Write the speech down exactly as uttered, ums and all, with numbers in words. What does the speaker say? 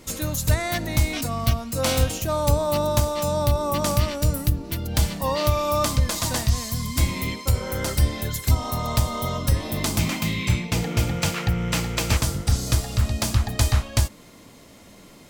Still standing on the shore. Oh, listen, deeper is calling deeper.